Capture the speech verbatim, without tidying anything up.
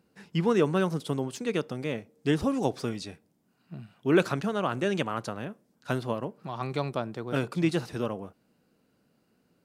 이번에 연말정산 전 너무 충격이었던 게 낼 서류가 없어요 이제. 음. 원래 간편화로 안 되는 게 많았잖아요. 간소화로. 뭐 안경도 안 되고요. 네, 근데 이제 다 되더라고요.